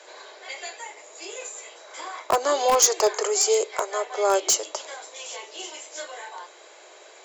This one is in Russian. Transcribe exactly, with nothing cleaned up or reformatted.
она может от друзей она плачет